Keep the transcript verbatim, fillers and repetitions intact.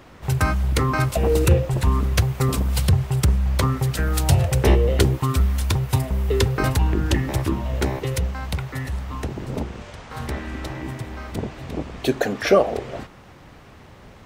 To control